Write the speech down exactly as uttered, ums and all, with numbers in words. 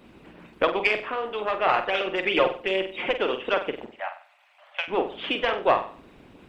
영국의 파운드화가 달러 대비 역대 최저로 추락했습니다. 결국 시장과